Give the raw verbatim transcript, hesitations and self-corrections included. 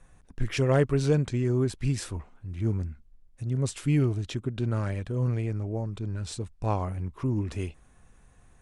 The picture I present to you is peaceful and human, and you must feel that you could deny it only in the wantonness of power and cruelty.